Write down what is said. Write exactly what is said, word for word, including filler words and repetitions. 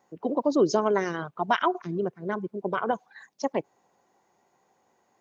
Cũng có có rủi ro là có bão, à, nhưng mà tháng năm thì không có bão đâu, chắc phải